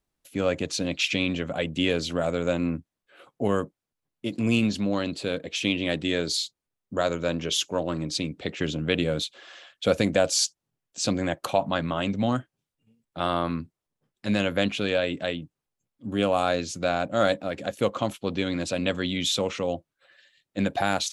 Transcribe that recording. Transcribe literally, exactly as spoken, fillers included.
feel like it's an exchange of ideas rather than, or it leans more into exchanging ideas rather than just scrolling and seeing pictures and videos. So I think that's something that caught my mind more. Um, and then eventually I, I realized that, all right, like I feel comfortable doing this. I never used social in the past